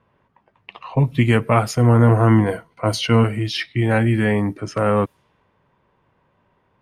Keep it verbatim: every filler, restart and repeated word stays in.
خب دیگه بحث منم همینه. پس چرا هیچکی ندیده این پسره رو؟